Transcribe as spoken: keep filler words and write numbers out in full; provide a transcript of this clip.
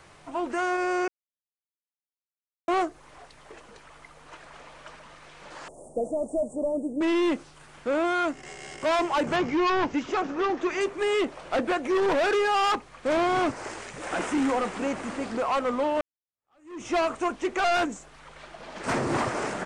The shots have surrounded me! Uh, come, I beg you! The sharks belong to eat me! I beg you, hurry up! Uh, I see you are afraid to take me on alone! Are you sharks or chickens?